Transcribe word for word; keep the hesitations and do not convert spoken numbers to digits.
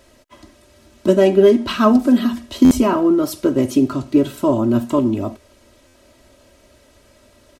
Byddai'n gwneud pawb yn hapus iawn os byddai ti'n codi'r ffôn a ffonio.